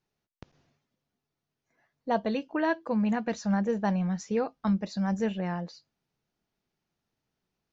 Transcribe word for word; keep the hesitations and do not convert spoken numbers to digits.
La pel·lícula combina personatges d'animació amb personatges reals.